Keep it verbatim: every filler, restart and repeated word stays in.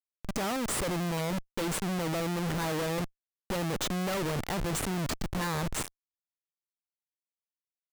Dull sitting there, facing the lonely highway, down which no one ever seemed to pass.